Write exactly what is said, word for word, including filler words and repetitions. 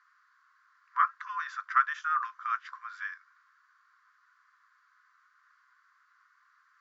Mantou is a traditional local cuisine.